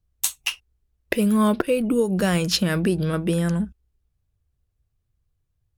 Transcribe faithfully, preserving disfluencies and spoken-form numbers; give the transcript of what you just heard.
Piŋo pe idwog gang i ceng abic mabino?